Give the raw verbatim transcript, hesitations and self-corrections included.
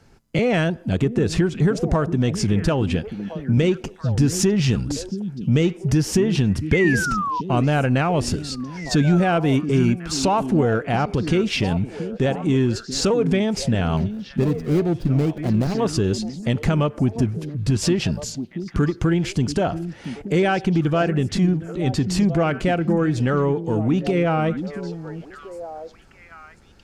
And, now get this, here's here's the part that makes it intelligent. Make decisions. Make decisions based on that analysis. So you have a, a software application that is so advanced now that it's able to make analysis and come up with the decisions. Pretty pretty interesting stuff. A I can be divided in two, into two broad categories, narrow or weak A I.